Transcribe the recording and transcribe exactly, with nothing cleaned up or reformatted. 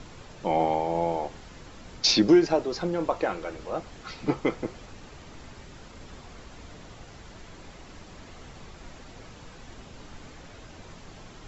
어, 집을 사도 삼 년밖에 안 가는 거야?